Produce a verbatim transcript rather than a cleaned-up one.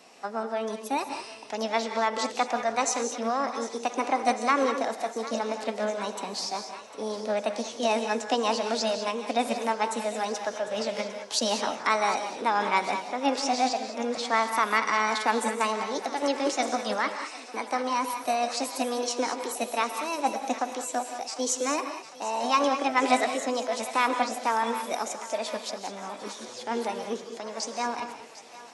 nową Wolnicę, ponieważ była brzydka pogoda, siąpiło i, i tak naprawdę dla mnie te ostatnie kilometry były najcięższe. I były takie chwile zwątpienia, że może jednak zrezygnować i zadzwonić po kogoś, żeby przyjechał, ale dałam radę. Powiem szczerze, że gdybym szła sama, a szłam ze znajomymi, to pewnie bym się zgubiła. Natomiast e, wszyscy mieliśmy opisy trasy, według tych opisów szliśmy. E, ja nie ukrywam, że z opisu nie korzystałam, korzystałam z osób, które szły przede mną i szłam za nimi, ponieważ ideą